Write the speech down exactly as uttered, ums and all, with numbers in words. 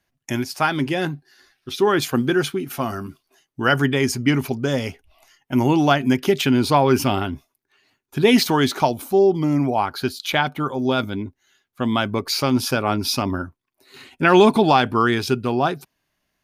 And it's time again for stories from Bittersweet Farm, where every day is a beautiful day and the little light in the kitchen is always on. Today's story is called Full Moon Walks. It's chapter eleven from my book, Sunset on Summer. In our local library is a delightful